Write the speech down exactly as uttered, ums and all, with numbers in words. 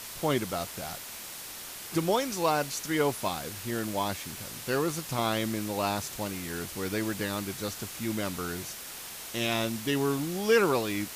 point about that. Des Moines Labs three oh five here in Washington. There was a time in the last twenty years where they were down to just a few members, and they were literally